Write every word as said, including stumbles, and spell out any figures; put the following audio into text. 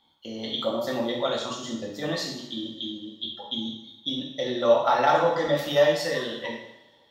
eh, y conoce muy bien cuáles son sus intenciones y, y, y, y, y, y en lo a largo que me fiáis el, el,